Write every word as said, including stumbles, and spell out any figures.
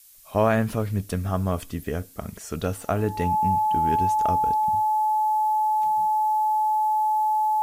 Hau einfach mit dem Hammer auf die Werkbank, sodass alle denken, du würdest arbeiten.